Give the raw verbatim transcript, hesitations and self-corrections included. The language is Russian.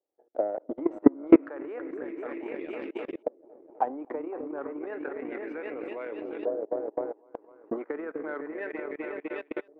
Если некорректный аргумент, а некорректный аргумент, это не обязательно злая воля. Некорректный аргумент